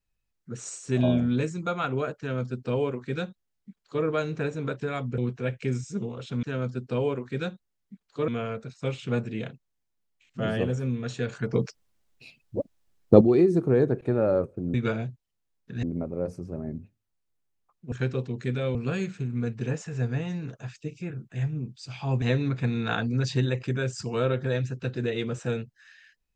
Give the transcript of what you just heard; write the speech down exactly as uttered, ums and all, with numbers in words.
بس اه. ال- لازم بقى مع الوقت لما بتتطور وكده تقرر بقى ان انت لازم بقى تلعب وتركز، عشان لما بتتطور وكده تقرر ما تخسرش بدري يعني. فهي لازم بالظبط. ماشيه خطط. طب وايه ذكرياتك كده في في بقى المدرسة زمان؟ الخطط وكده، والله في المدرسه زمان افتكر ايام صحابي، ايام ما كان عندنا شله كده صغيره كده، ايام سته ابتدائي مثلا.